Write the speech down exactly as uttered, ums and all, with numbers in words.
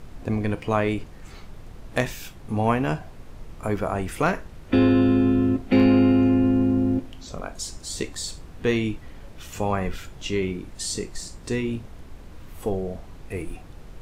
Then we're going to play F minor over A flat. So that's six B, five G, six D, four E.